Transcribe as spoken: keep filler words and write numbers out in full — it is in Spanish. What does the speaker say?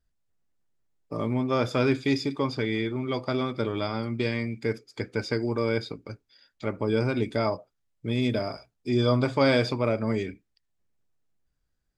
Todo el mundo, eso es difícil conseguir un local donde te lo laven bien, que, que esté seguro de eso, pues. Repollo es delicado. Mira, ¿y dónde fue eso para no ir?